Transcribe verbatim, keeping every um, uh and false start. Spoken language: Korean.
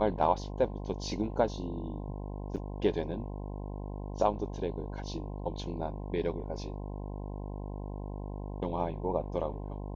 나왔을 때부터 지금까지 듣게 되는 사운드 트랙을 가진 엄청난 매력을 가진 영화인 것 같더라고요.